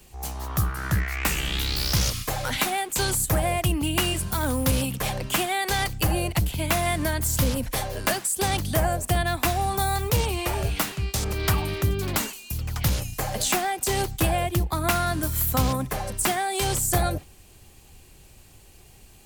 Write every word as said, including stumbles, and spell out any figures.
My hands are sweaty, knees are weak. I cannot eat, I cannot sleep. It looks like love's got a hold on me. I tried to get you on the phone to tell you something.